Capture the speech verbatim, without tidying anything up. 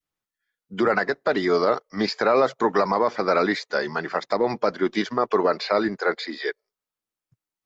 Durant aquest període, Mistral es proclamava federalista i manifestava un patriotisme provençal intransigent.